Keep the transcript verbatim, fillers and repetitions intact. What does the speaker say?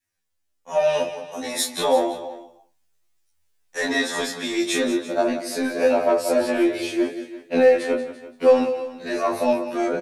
en instant un être spirituel avec ce, un passage religieux, un être dont les enfants peuvent